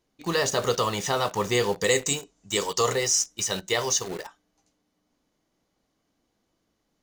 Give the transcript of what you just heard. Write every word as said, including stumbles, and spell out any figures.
La película está protagonizada por Diego Peretti, Diego Torres y Santiago Segura.